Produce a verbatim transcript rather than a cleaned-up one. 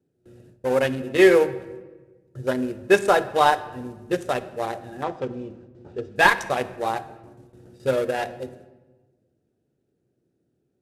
But what I need to do is I need this side flat, I need this side flat, and I also need this back side flat so that it